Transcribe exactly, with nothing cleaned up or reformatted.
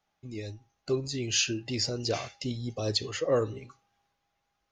年，登进士第三甲第一百九十二名。